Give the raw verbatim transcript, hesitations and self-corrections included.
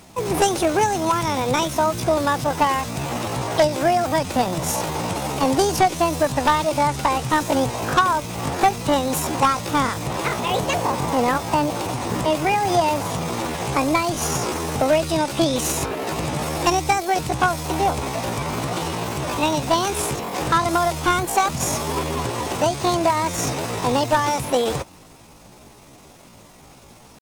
The things you really want on a nice old school muscle car is real hood pins. And these hood pins were provided to us by a company called hood pins dot com. Oh, very simple. You know, and it really is a nice original piece, and it does what it's supposed to do. And then Advanced Automotive Concepts, they came to us and they brought us the